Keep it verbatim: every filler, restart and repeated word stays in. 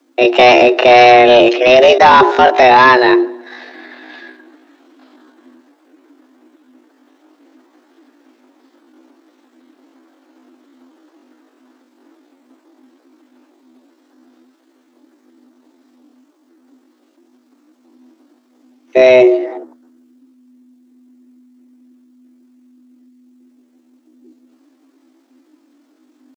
El que, el que, el que grita más fuerte gana. Sí.